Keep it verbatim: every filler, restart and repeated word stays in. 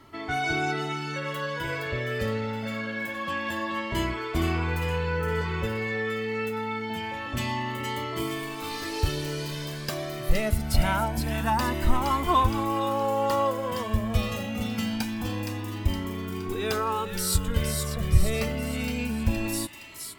There's a town that I call home, where all the streets are paved